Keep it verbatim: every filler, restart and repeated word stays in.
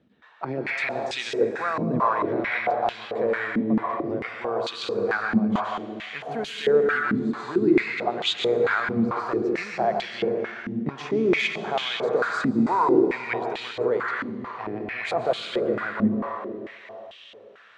I have a tendency to think, well, they've already happened, okay, let first, it doesn't matter much. And through therapy, we really able to understand how those events impact me and change how I start to see the world in ways that were great and sometimes big in my life.